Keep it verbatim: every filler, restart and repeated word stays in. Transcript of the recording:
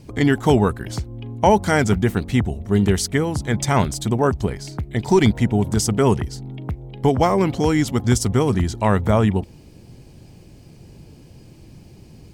and your coworkers. All kinds of different people bring their skills and talents to the workplace, including people with disabilities. But while employees with disabilities are a valuable